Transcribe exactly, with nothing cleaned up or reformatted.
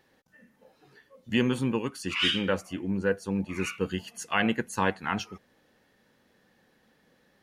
Wir müssen berücksichtigen, dass die Umsetzung dieses Berichts einige Zeit in Anspruch